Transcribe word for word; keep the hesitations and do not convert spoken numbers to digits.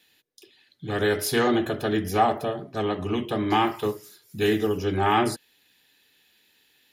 La reazione catalizzata dalla glutammato deidrogenasi